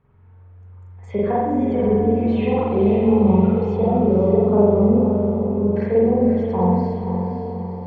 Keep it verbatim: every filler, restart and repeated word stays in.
Cette rapidité d'exécution est même un point crucial mais reviendra vraiment aux très longues distances.